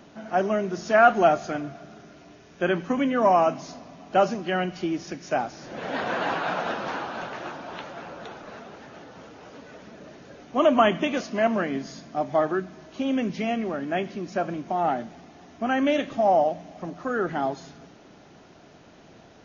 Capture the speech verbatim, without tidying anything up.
I learned the sad lesson that improving your odds doesn't guarantee success. One of my biggest memories of Harvard came in January nineteen seventy-five when I made a call from Courier House